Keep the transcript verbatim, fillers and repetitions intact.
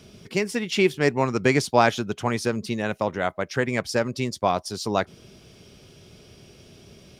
The Kansas City Chiefs made one of the biggest splashes of the twenty seventeen N F L draft by trading up seventeen spots to select